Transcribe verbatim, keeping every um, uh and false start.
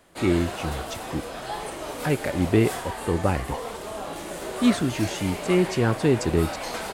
加上一句，爱家己买奥多麦哩，意思就是这真做一个。